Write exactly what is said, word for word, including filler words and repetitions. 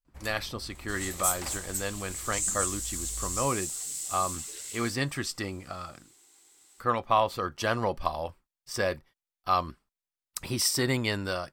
national security advisor, and then when Frank Carlucci was promoted, um, it was interesting. Uh, Colonel Powell, or General Powell, said um, he's sitting in the